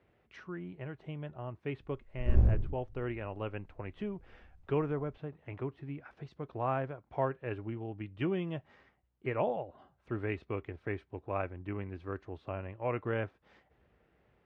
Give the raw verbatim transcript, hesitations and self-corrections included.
Tree Entertainment on Facebook, and at twelve thirty and eleven twenty-two, go to their website and go to the Facebook Live part, as we will be doing it all through Facebook and Facebook Live and doing this virtual signing autograph